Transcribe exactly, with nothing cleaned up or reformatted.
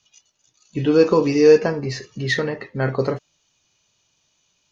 YouTubeko bideoetan gizonek narkotrafikoaren kontrako borrokan aritzen dira.